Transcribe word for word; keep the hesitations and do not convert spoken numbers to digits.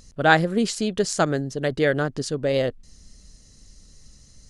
But I have received a summons, and I dare not disobey it.